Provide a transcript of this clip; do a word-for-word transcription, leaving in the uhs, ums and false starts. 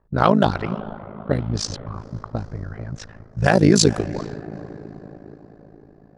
"Now, Noddy," cried Missus Possum, clapping her hands, "that is a good one."